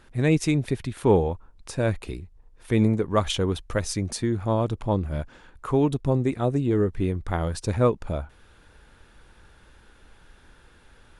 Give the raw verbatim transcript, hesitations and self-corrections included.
In eighteen fifty-four, Turkey, feeling that Russia was pressing too hard upon her, called upon the other European powers to help her.